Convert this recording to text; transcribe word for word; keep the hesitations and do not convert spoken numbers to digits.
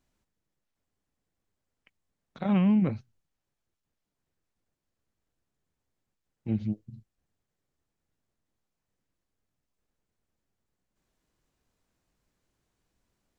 Caramba. Uhum.